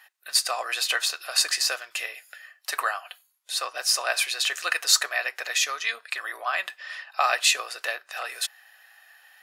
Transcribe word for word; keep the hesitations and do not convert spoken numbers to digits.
install resistor of sixty-seven K to ground. So that's the last resistor. If you look at the schematic that I showed you, we can rewind. Uh, it shows that that value is